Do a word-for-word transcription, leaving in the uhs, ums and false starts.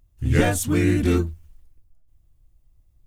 Yes, we do.